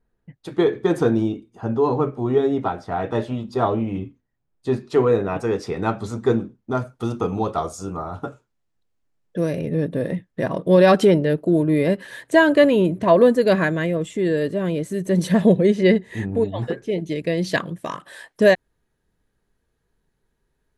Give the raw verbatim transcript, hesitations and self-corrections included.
就变变成你很多人会不愿意把小孩带去教育，就就为了拿这个钱，那不是更那不是本末倒置吗？对对对，了，我了解你的顾虑，诶这样跟你讨论这个还蛮有趣的，这样也是增加我一些不同的嗯，见解跟想法。